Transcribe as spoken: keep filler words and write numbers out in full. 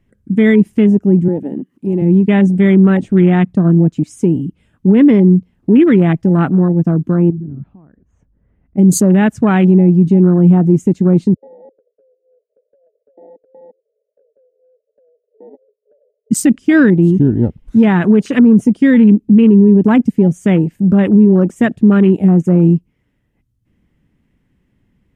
very physically driven. You know, you guys very much react on what you see. Women, we react a lot more with our brains and our hearts. And so that's why, you know, you generally have these situations. Security. Security, yeah. Yeah, which, I mean, security meaning we would like to feel safe, but we will accept money as a